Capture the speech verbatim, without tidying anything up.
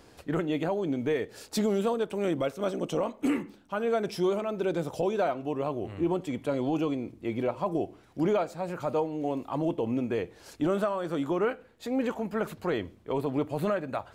이런 얘기하고 있는데 지금 윤석열 대통령이 말씀하신 것처럼 한일 간의 주요 현안들에 대해서 거의 다 양보를 하고 음. 일본 측 입장에 우호적인 얘기를 하고 우리가 사실 가져온 건 아무것도 없는데 이런 상황에서 이거를 식민지 콤플렉스 프레임 여기서 우리가 벗어나야 된다.